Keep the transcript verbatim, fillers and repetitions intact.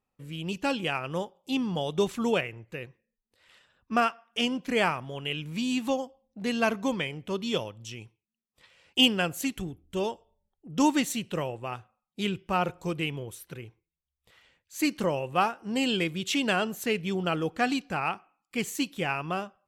in italiano in modo fluente. Ma entriamo nel vivo dell'argomento di oggi. Innanzitutto, dove si trova il Parco dei Mostri? Si trova nelle vicinanze di una località che si chiama